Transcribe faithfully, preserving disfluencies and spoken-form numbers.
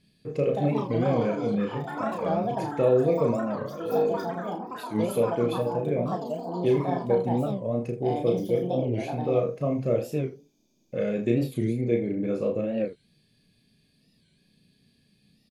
Tarafına gitmemi öner öneririm. Yani bir tık daha uzak ama, eee, işte üç saat dört saat alıyor ama gezmek bakımından Antep, Urfa güzel. Onun dışında tam tersi, eee, deniz turizmi de görün biraz Adana'ya